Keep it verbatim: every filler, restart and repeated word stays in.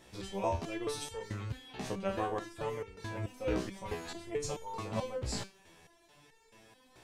as well. Legos is from from Denmark, where I'm from, and, and I thought it would be funny to meet someone on the helmets.